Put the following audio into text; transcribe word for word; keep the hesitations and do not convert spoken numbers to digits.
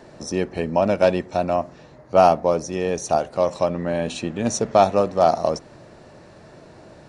بازی پیمان غریب‌پناه و بازی سرکار خانم شیرین سپهراد و